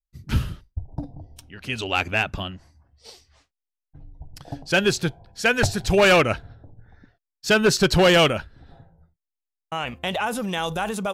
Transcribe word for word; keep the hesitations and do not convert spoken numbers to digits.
Your kids will like that pun. Send this to send this to Toyota. Send this to Toyota. Time. And as of now, that is about